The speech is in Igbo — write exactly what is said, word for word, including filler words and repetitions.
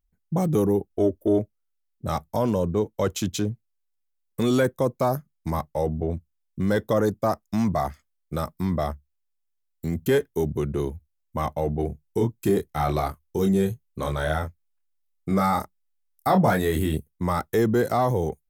gbadoro ụkwụ na ọnọdụ ọchịchị, nlekọta ma ọ bụ mmekọrịta mba na mba, nke obodo ma ọ bụ oke ala onye nọ na ya. Na agbanyeghị ma ebe ahụ